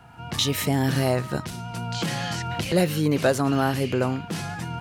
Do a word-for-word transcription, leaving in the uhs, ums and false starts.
J'ai fait un rêve. La vie n'est pas en noir et blanc.